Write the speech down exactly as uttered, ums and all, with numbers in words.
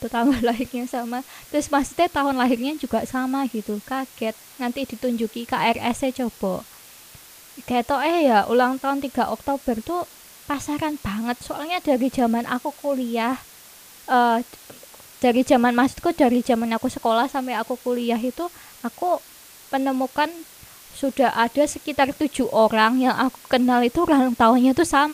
gitu tanggal lahirnya sama, terus maksudnya tahun lahirnya juga sama gitu. Kaget nanti ditunjuki K R S-nya coba ketok eh ya ulang tahun tiga Oktober tuh pasaran banget. Soalnya dari zaman aku kuliah uh, dari zaman maksudku dari zaman aku sekolah sampai aku kuliah itu aku menemukan sudah ada sekitar tujuh orang yang aku kenal itu ulang tahunnya tuh sama.